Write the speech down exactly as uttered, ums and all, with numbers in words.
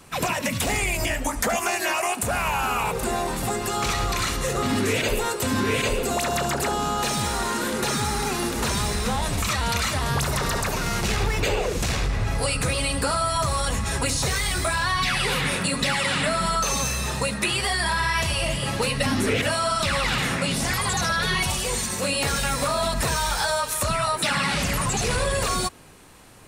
By the king, and we're coming out on top. Go for gold. Ready for gold. Go, go, go. On top. Here we go. We green and gold. We shine bright. You better know. We be the light. We bout to blow. We shine a light. We on a roll.